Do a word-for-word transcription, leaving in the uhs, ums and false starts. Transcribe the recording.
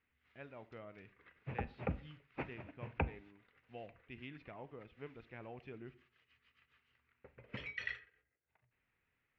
altafgørende plads i Stanley Cup-finalen, hvor det hele skal afgøres, hvem der skal have lov til at løfte.